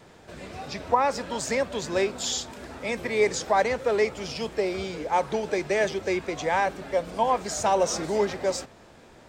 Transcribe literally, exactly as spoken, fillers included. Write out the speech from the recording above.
De quase duzentos leitos, entre eles quarenta leitos de U T I adulta e dez de U T I pediátrica, nove salas cirúrgicas.